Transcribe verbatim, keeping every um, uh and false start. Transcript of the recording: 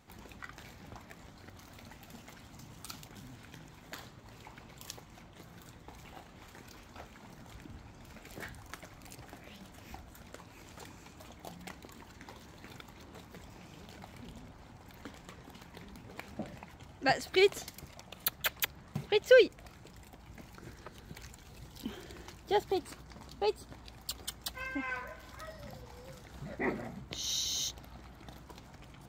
Bah, Spritz, Spritzouille. Tiens, Spritz, Spritz. Chut.